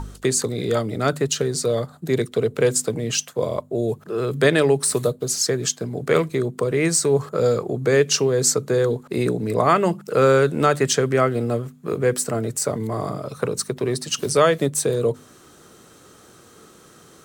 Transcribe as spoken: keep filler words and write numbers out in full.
pisali javni natječaj za direktore predstavništva u Beneluxu, dakle sa sjedištem u Belgiji, u Parizu, u Beču, u S A D-u i u Milanu. Natječaj je objavljen na web stranicama Hrvatske turističke zajednice.